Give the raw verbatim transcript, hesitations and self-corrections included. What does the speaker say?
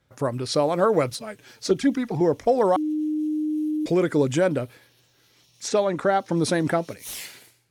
from to sell on her website. So two people who are polarized political agenda selling crap from the same company.